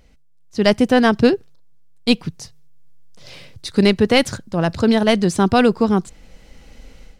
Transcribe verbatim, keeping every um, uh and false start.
Cela t'étonne un peu ? Écoute. Tu connais peut-être dans la première lettre de saint Paul aux Corinthiens.